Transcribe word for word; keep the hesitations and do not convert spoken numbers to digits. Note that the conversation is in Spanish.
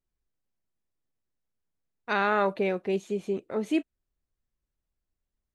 Ah, okey, okey, sí, sí. O sí